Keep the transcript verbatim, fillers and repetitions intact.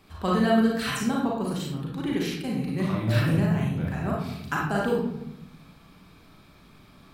버드나무는 가지만 꺾어서 심어도 뿌리를 쉽게 내리는 강인한 아이니까요. 아빠도